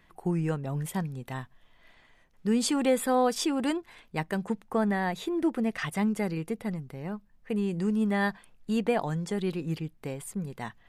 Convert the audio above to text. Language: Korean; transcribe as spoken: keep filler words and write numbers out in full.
고위어 명사입니다. 눈시울에서 시울은 약간 굽거나 흰 부분의 가장자리를 뜻하는데요. 흔히 눈이나 입의 언저리를 이를 때 씁니다.